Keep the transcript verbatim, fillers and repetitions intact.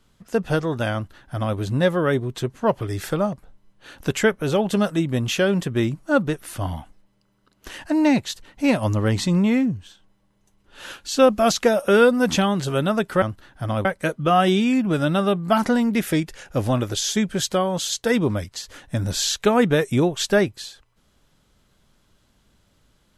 the pedal down, and I was never able to properly fill up. The trip has ultimately been shown to be a bit far. And next, here on the racing news. Sir Busker earned the chance of another crown, and I back at Baaeed with another battling defeat of one of the superstar stablemates in the Sky Bet York Stakes.